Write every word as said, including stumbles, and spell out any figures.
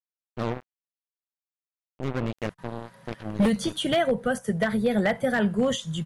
Le titulaire au poste d'arrière latéral gauche du